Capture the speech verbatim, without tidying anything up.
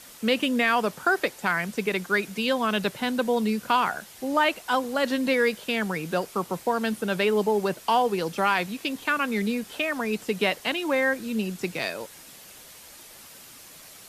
making now the perfect time to get a great deal on a dependable new car. Like a legendary Camry built for performance and available with all-wheel drive, you can count on your new Camry to get anywhere you need to go.